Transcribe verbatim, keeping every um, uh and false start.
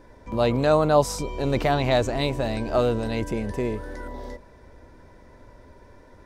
Like, no one else in the county has anything other than A T and T.